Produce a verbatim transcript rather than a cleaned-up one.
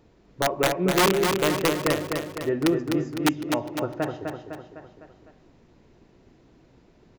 But when Elaine mentioned that, they lose this bit of perfection.